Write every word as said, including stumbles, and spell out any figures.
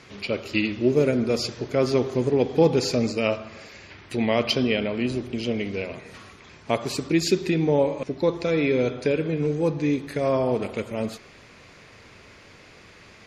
čak i uveren da se pokazao kao vrlo podesan za tumačenje i analizu književnih dela. Ako se prisjetimo, Foucault taj termin uvodi kao, dakle, Francuz,